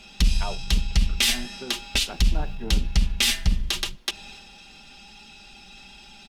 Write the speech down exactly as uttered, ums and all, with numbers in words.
Out. That's, that's not good.